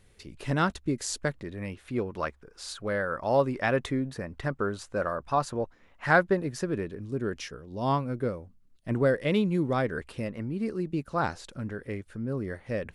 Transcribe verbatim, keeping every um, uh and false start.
cannot be expected in a field like this, where all the attitudes and tempers that are possible have been exhibited in literature long ago, and where any new writer can immediately be classed under a familiar head